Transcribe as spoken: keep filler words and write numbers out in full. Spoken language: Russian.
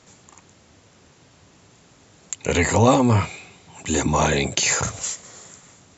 реклама для маленьких